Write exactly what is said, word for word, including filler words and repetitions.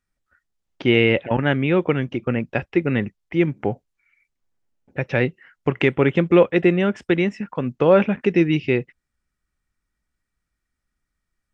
que a un amigo con el que conectaste con el tiempo, ¿cachai? Porque, por ejemplo, he tenido experiencias con todas las que te dije,